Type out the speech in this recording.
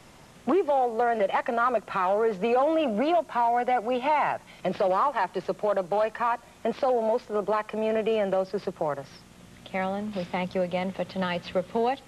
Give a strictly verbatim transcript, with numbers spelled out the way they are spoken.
We've all learned that economic power is the only real power that we have. And so I'll have to support a boycott, and so will most of the black community and those who support us. Carolyn, we thank you again for tonight's report.